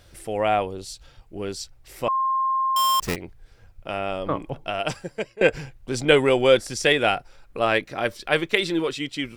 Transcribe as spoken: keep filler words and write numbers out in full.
four hours was f***ing. Um, oh. uh, there's no real words to say that. Like I've I've occasionally watched YouTube